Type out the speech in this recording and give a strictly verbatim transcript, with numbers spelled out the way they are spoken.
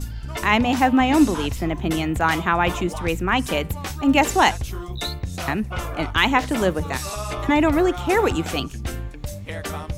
I may have my own beliefs and opinions on how I choose to raise my kids, and guess what? And I have to live with them. And I don't really care what you think.